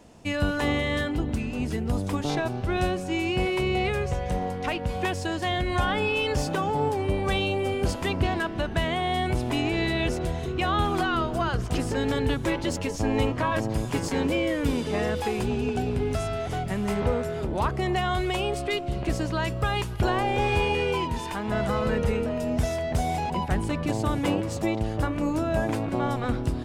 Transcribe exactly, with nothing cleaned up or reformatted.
And Louise in those push-up brassieres, tight dresses and rhinestone rings, drinking up the band's beers. Young love was kissing under bridges, kissing in cars, kissing in cafes. And they were walking down Main Street, kisses like bright flags hung on holidays. In France they kiss on Main Street, amour, mama.